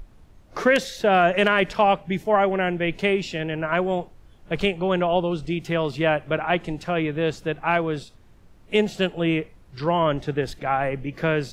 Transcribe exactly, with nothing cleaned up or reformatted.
Chris uh, and I talked before I went on vacation, and I won't, I can't go into all those details yet, but I can tell you this, that I was instantly drawn to this guy because